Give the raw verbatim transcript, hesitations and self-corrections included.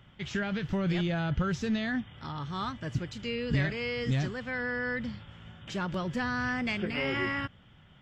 Picture of it for the yep. uh, person there. Uh-huh. That's what you do. There yep. it is. Yep. Delivered. Job well done. And now...